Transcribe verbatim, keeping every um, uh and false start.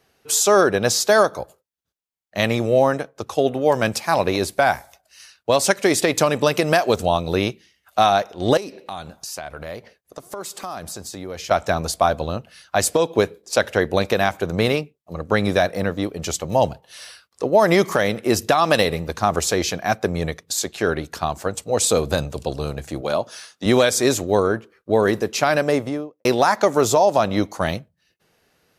absurd and hysterical. And he warned the Cold War mentality is back. Well, Secretary of State Tony Blinken met with Wang Li uh, late on Saturday for the first time since the U S shot down the spy balloon. I spoke with Secretary Blinken after the meeting. I'm going to bring you that interview in just a moment. The war in Ukraine is dominating the conversation at the Munich Security Conference, more so than the balloon, if you will. The U S is worried, worried that China may view a lack of resolve on Ukraine